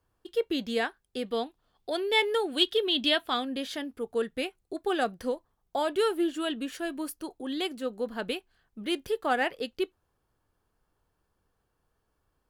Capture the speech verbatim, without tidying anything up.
Wikipedia এবং অন্যান্য Wikimedia foundation প্রকল্পে উপলব্ধ অডিও ভিজ্যুয়াল বিষয়বস্তু উল্লেখযোগ্যভাবে বৃদ্ধি করার একটি